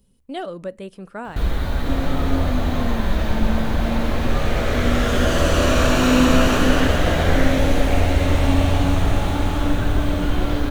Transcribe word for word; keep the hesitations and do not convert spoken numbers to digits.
No, but they can cry.